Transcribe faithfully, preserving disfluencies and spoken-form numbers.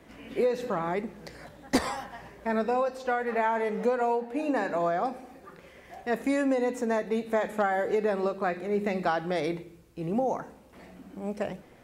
is fried. And although it started out in good old peanut oil, in a few minutes in that deep fat fryer, it doesn't look like anything God made anymore. Okay.